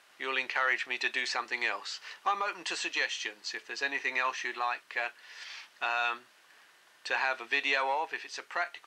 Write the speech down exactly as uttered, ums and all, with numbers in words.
you'll encourage me to do something else. I'm open to suggestions. If there's anything else you'd like uh, um, to have a video of, if it's a practical